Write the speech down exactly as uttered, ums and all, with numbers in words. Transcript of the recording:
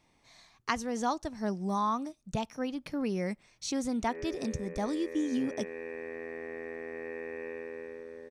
As a result of her long, decorated career, she was inducted into the W V U